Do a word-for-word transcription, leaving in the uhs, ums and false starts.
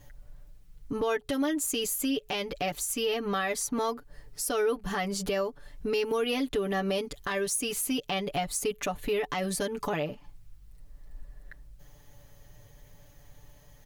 বৰ্তমান C C and F চিয়ে মাৰ্চমগ স্বৰূপ Bhanjdeo memorial tournament আৰু C C and F C ট্ৰফীৰ আয়োজন কৰে।